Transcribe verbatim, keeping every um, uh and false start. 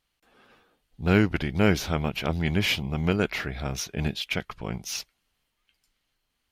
Nobody knows how much ammunition the military has in its checkpoints.